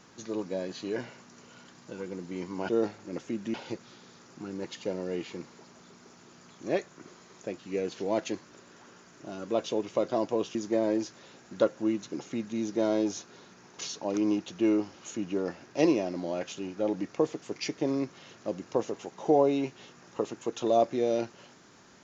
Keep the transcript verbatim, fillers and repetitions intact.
these little guys here that are going to be my, I'm going to feed these, my next generation. Alright, thank you guys for watching. Uh, Black Soldier Fire compost, these guys. Duckweed's going to feed these guys. That's all you need to do. Feed your any animal actually. That'll be perfect for chicken. That'll be perfect for koi. Perfect for tilapia.